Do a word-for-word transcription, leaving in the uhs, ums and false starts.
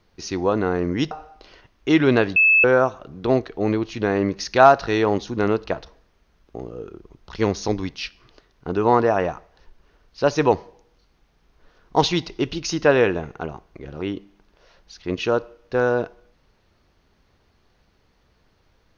P C un, un M huit et le navigateur. Donc on est au-dessus d'un M X quatre et en dessous d'un Note quatre. Euh, pris en sandwich. Un devant, un derrière. Ça c'est bon. Ensuite, Epic Citadel. Alors, galerie, screenshot.